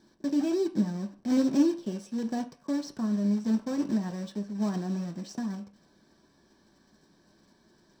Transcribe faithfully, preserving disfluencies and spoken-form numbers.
but he didn't know, and in any case he would like to correspond on these important matters with one on the other side.